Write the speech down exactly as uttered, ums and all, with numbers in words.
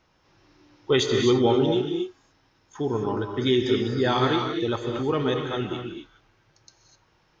Questi due uomini furono le pietre miliari della futura American League.